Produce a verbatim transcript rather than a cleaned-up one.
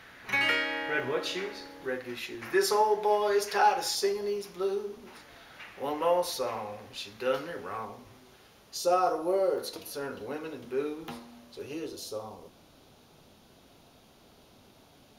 Red what shoes? Red goose shoes. This old boy is tired of singing these blues. One more song, she done me wrong. Saw the words concerning women and booze. So here's a song.